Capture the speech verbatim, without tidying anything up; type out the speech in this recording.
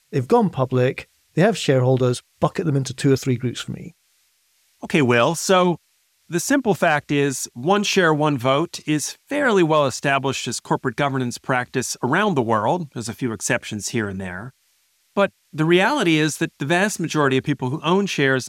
they've gone public, they have shareholders, bucket them into two or three groups for me. Okay, Will. So the simple fact is one share, one vote is fairly well established as corporate governance practice around the world. There's a few exceptions here and there. But the reality is that the vast majority of people who own shares